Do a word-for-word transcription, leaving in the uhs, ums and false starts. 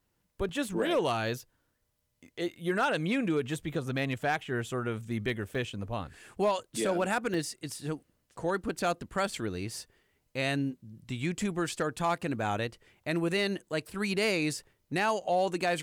But just right. realize it, you're not immune to it just because the manufacturer is sort of the bigger fish in the pond. Well, yeah. so what happened is it's so Corey puts out the press release, and the YouTubers start talking about it, and within like three days, now all the guys